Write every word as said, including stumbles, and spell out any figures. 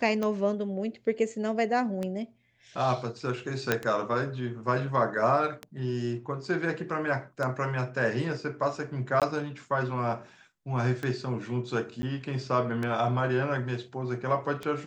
ficar inovando muito, porque senão vai dar ruim, né? Ah, Patrícia, acho que é isso aí, cara. Vai, de, vai devagar e quando você vier aqui para minha, para minha terrinha, você passa aqui em casa, a gente faz uma, uma refeição juntos aqui. Quem sabe a, minha, a Mariana, minha esposa aqui, ela pode te ajudar.